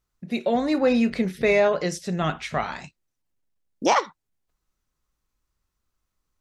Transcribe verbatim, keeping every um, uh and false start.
The only way you can fail is to not try. Yeah.